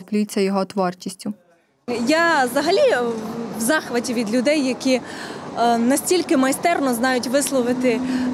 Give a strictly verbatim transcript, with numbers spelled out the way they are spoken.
діліться його творчістю. Я взагалі в захваті від людей, які настільки майстерно знають висловити